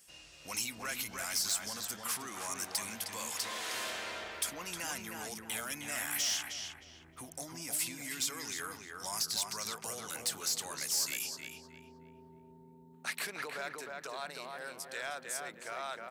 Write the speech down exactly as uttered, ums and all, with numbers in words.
when he recognizes one of the crew on the doomed boat, twenty-nine-year-old Aaron Nash, who only a few years earlier lost his brother Olin to a storm at sea. I couldn't go back to Donnie, Aaron's dad, and say, God,